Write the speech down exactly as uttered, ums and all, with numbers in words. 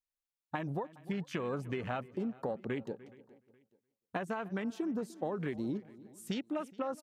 and what features they have incorporated. As I have mentioned this already, C plus plus